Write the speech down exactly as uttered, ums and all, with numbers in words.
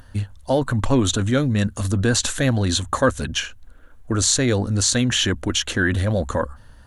all composed of young men of the best families of Carthage, were to sail in the same ship which carried Hamilcar.